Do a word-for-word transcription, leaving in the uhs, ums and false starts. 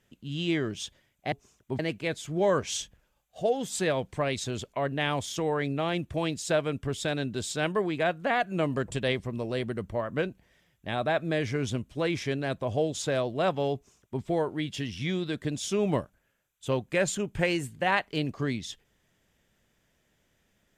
years. And, and it gets worse. Wholesale prices are now soaring nine point seven percent in December. We got that number today from the Labor Department. Now, that measures inflation at the wholesale level before it reaches you, the consumer. So guess who pays that increase?